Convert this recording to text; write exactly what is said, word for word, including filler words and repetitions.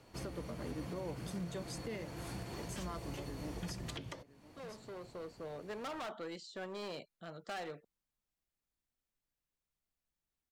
人とかがいると緊張してその後寝るね確かにそうそうそうそうでママと一緒にあの体力